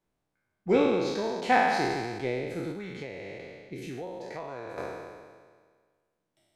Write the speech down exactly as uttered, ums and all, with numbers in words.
Will's got cat sitting again for the weekend if you want to come over.